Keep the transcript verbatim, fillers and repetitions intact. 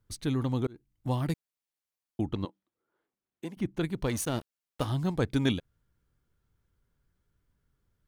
ഹോസ്റ്റലുടമകൾ വാടക കൂട്ടുന്നു, എനിക്ക് ഇത്രയ്ക്ക് പൈസ താങ്ങാൻ പറ്റുന്നില്ല.